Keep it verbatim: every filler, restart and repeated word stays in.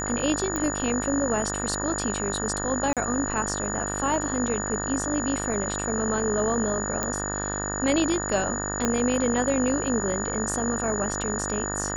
An agent who came from the West for school teachers was told by our own pastor that five hundred could easily be furnished from among Lowell Mill girls. Many did go, and they made another New England in some of our western states.